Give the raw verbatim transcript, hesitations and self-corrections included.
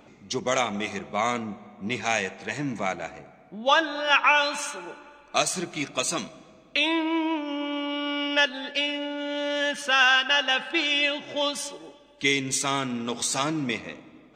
जो बड़ा मेहरबान निहायत रहम वाला है। वल अस्र, अस्र की कसम, इन्नल इंसान लफी खुस्र, के इंसान नुकसान में है।